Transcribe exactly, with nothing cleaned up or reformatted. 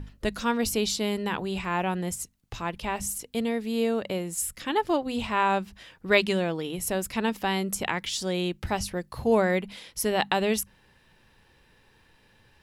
the conversation that we had on this podcast interview is kind of what we have regularly. So it's kind of fun to actually press record so that others